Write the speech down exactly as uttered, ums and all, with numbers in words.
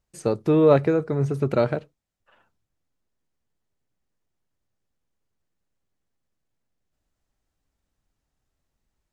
Eso, ¿tú a qué edad comenzaste a trabajar?